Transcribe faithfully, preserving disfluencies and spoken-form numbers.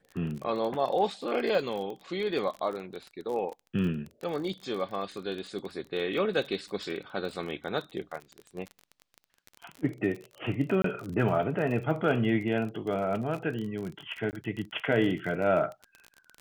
うん、あの、まあ、オーストラリアの冬ではあるんですけど、うん、でも日中は半袖で過ごせて、夜だけ少し肌寒いかなっていう感じですね。って、赤道、でもあれだよね、パプアニューギニアとか、あの辺りにも比較的近いから、